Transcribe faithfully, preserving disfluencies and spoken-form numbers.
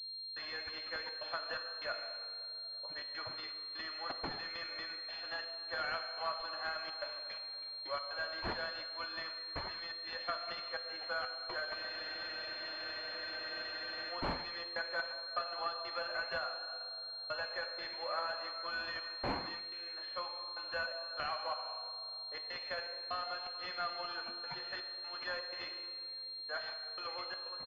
يديك حمدك وفي جهد لمسلم من محنتك عبرة هامية وعلى لسان كل مسلم في حقك دفاعك مسلم لك حقا واجب الأداء ولك في فؤاد كل مسلم حبا دائم العطاء إليك قامت همم الفتح المجاهدين تحت الهدى